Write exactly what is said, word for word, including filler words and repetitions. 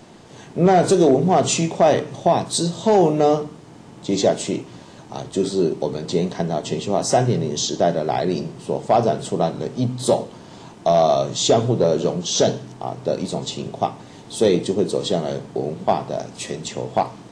那这个文化区块化之后呢，接下去啊，就是我们今天看到全球化 三点零 时代的来临所发展出来的一种呃相互的融渗啊的一种情况，所以就会走向了文化的全球化。